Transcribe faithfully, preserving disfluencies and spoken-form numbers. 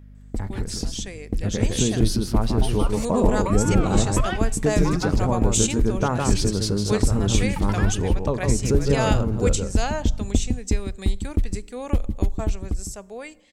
пользу на шее для женщин, то мы бы в равной степени сейчас с тобой отстаивали права мужчин тоже, да, пользу на шее, потому что это красиво. Я очень за, что мужчины делают маникюр, педикюр, ухаживают за собой.